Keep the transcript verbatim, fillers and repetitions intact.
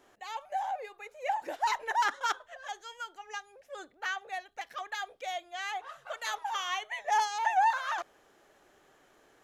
ดำน้ำอยู่ไปเที่ยวกันนะแล้วก็แบบกำลังฝึกดำไงแต่เขาดำเก่งไงเขาดำหายไปเลย